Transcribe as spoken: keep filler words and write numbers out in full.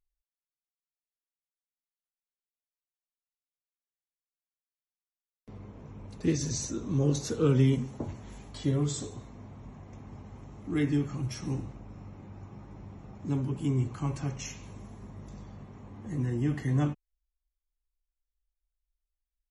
This is most early Chiyoso radio control Lamborghini Countach, and you cannot